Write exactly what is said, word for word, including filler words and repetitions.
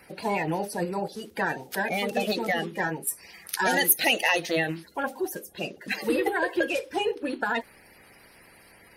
Okay, and also your heat gun. Don't and forget your gun. heat guns. Um, and it's pink, Adrian. Well, of course it's pink. Wherever I can get pink, we buy